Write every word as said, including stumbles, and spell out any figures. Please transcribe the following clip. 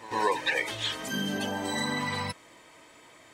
rotates.